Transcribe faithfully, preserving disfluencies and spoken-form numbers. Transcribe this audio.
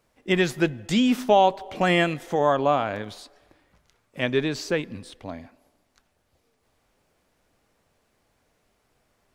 It is the default plan for our lives, and it is Satan's plan.